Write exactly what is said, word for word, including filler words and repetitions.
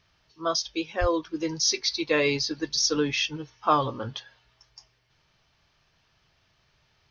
must be held within sixty days of the dissolution of Parliament.